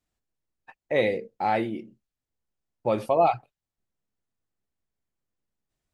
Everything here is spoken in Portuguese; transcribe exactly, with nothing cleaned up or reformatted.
É, aí, pode falar?